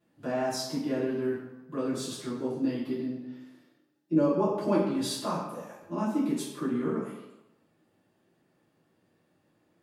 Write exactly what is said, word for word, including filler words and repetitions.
baths together, their brother and sister are both naked. And, you know, at what point do you stop that? Well, I think it's pretty early.